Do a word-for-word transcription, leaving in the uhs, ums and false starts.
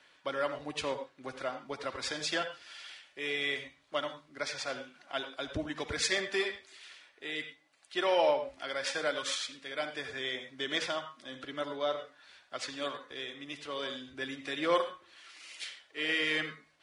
valoramos mucho vuestra, vuestra presencia. Eh, bueno, gracias al, al, al público presente. Eh, quiero agradecer a los integrantes de, de mesa, en primer lugar al señor eh, Ministro del, del Interior. Eh,